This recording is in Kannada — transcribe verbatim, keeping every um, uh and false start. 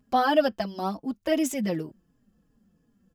ಪಾರ್ವತಮ್ಮ ಉತ್ತರಿಸಿದಳು.